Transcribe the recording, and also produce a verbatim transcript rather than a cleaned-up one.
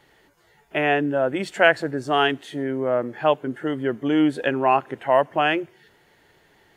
And uh, these tracks are designed to um, help improve your blues and rock guitar playing.